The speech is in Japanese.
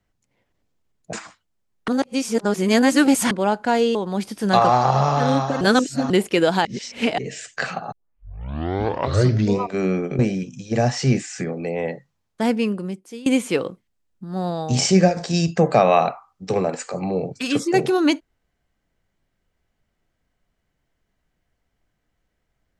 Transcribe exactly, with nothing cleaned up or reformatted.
同じしのね、なじめさん、ボラ会をもう一つなんか、ああ、ななさんですけど、はい。ですか。ダイビング、いいらしいっすよね。ダイビングめっちゃいいですよ。も石垣とかはどうなんですか？もうう、え石垣ちょっと。もめっ